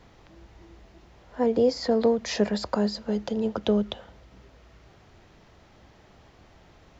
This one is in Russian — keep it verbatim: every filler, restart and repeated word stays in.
алиса лучше рассказывает анекдоты